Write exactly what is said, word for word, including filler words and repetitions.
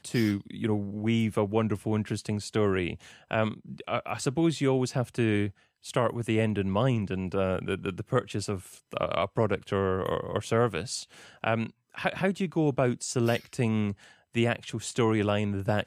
to, you know, weave a wonderful, interesting story, um, I, I suppose you always have to start with the end in mind and uh, the, the the purchase of a product or or, or service. Um, how how do you go about selecting the actual storyline that